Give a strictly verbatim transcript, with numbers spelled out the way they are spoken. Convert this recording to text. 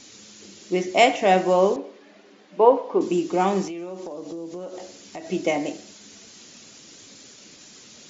With air travel, both could be ground zero for a global epidemic.